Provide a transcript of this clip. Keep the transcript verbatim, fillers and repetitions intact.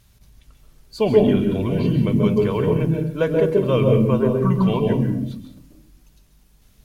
Sans bénir de ton logis, ma bonne Caroline, la cathédrale me paraît plus grandiose.